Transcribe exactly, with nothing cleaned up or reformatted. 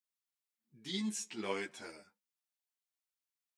Dienstleute